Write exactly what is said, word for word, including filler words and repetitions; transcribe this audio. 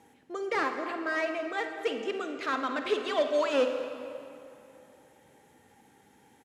มึงด่ากูทำไมในเมื่อสิ่งที่มึงทำอ่ะมันผิดยิ่งกว่ากูอีก